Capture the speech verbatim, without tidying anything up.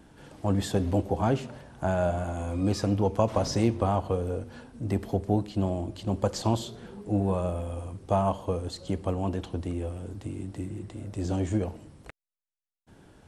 On lui souhaite bon courage, euh, mais ça ne doit pas passer par euh, des propos qui n'ont qui n'ont pas de sens ou euh, par euh, ce qui est pas loin d'être des, euh, des, des, des, des injures.